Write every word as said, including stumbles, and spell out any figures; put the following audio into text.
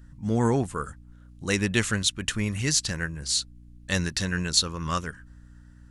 Moreover, lay the difference between his tenderness and the tenderness of a mother.